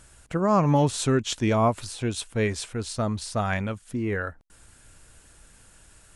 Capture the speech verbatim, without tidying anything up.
Geronimo searched the officer's face for some sign of fear.